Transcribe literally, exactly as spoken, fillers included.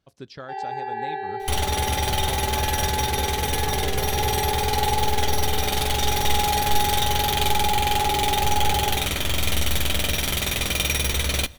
Off the charts, I have a neighbor.